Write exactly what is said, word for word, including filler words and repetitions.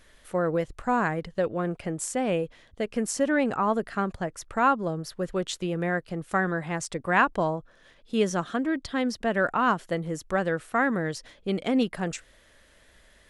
For with pride that one can say that considering all the complex problems with which the American farmer has to grapple, he is a hundred times better off than his brother farmers in any country.